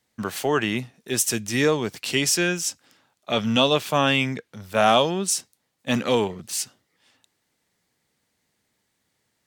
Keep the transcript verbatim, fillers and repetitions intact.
Number forty is to deal with cases of nullifying vows and oaths.